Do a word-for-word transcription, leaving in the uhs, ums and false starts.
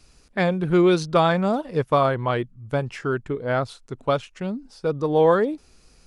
"And who is Dinah, if I might venture to ask the question?" said the Lory.